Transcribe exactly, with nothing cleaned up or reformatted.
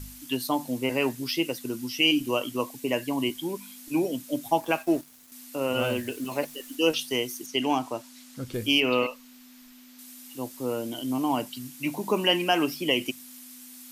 de sang qu'on verrait au boucher, parce que le boucher, il doit, il doit couper la viande et tout. Nous, on, on prend que la peau. Euh, ouais. le, le reste de la bidoche, c'est, c'est, c'est loin, quoi. Okay. Et euh, donc, euh, non, non. Et puis, du coup, comme l'animal aussi, il a été